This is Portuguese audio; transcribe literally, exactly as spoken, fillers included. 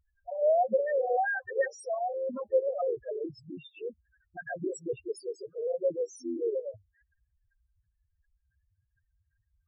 a obra é a criação material, ela existe na cabeça das pessoas, essa obra vai ser